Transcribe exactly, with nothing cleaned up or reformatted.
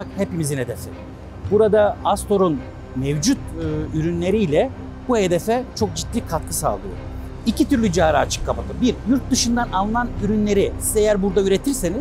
hepimizin hedefi. Burada Astor'un mevcut e, ürünleriyle bu hedefe çok ciddi katkı sağlıyor. İki türlü cari açık kapatır. Bir, yurt dışından alınan ürünleri siz eğer burada üretirseniz